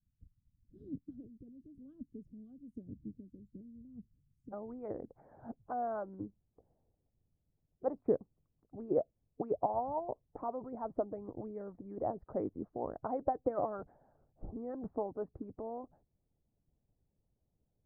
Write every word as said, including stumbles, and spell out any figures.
I'm gonna just laugh this whole episode because they're showing it off. So weird. Um, but it's true. We we all probably have something we are viewed as crazy for. I bet there are handfuls of people